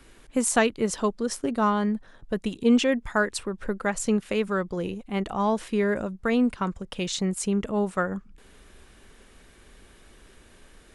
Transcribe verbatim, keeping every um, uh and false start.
His sight is hopelessly gone, but the injured parts were progressing favorably, and all fear of brain complications seemed over.